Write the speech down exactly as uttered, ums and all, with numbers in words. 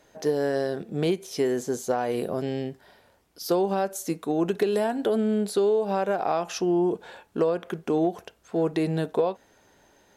de Mädchen sei. Und so hat's die Gode gelernt und so hat er auch schon Leute gedocht, wo denen Gott